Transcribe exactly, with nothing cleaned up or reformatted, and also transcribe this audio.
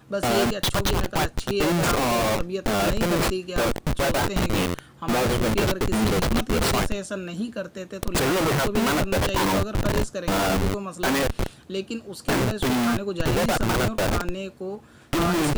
बस ये कि अच्छों की नकल अच्छी है, तबीयत नहीं करती कि आप चाहते हैं कि हमारे प्रति अगर किसी हिम्मत की वजह से ऐसा नहीं करते थे तो आपको भी नहीं करना चाहिए। तो अगर परहेज करेंगे तो कोई मसला नहीं, लेकिन उसके अंदर इसको खाने को जायज़ नहीं समझें और खाने को